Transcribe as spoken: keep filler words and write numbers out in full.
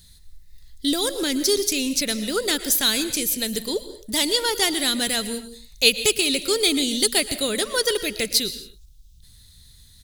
Loan మంజూరు చేయించడంలో నాకు సాయం చేసినందుకు ధన్యవాదాలు రామారావు. ఎట్టకేలకు నేను ఇల్లు కట్టుకోవడం మొదలుపెట్టొచ్చు.